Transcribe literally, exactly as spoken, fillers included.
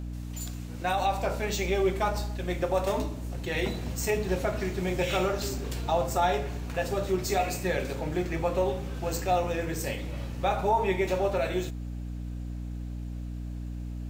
Now after finishing here, we cut to make the bottom, okay? Send to the factory to make the colors outside. That's what you'll see upstairs, the completely bottle with color with everything. Back home, you get the bottle and use